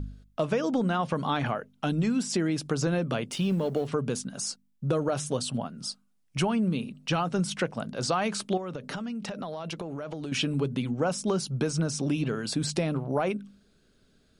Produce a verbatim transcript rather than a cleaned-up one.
Available now from iHeart, a new series presented by T-Mobile for Business, The Restless Ones. Join me, Jonathan Strickland, as I explore the coming technological revolution with the restless business leaders who stand right